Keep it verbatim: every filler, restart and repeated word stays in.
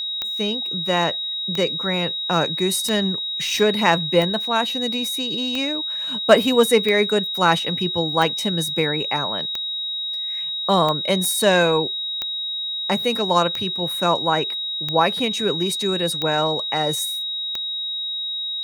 think that that Grant uh, Gustin should have been the Flash in the D C E U, but he was a very good Flash, and people liked him as Barry Allen. Um, and so I think a lot of people felt like, why can't you at least do it as well as